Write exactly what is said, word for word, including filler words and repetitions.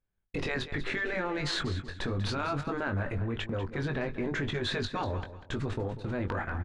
It is peculiarly sweet to observe the manner in which Melchizedek introduces God to the thoughts of Abraham.